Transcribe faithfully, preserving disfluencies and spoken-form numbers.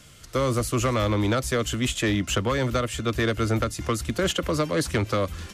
To zasłużona nominacja oczywiście i przebojem wdarł się do tej reprezentacji Polski. To jeszcze poza boiskiem to